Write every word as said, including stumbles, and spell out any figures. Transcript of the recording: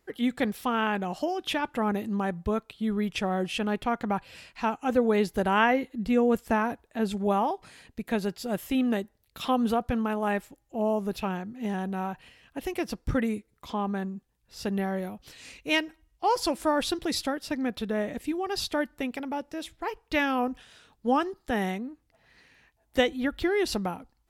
You can find a whole chapter on it in my book, You Recharge, and I talk about how other ways that I deal with that as well, because it's a theme that comes up in my life all the time, and uh, I think it's a pretty common scenario. And also for our Simply Start segment today, if you want to start thinking about this, write down one thing that you're curious about.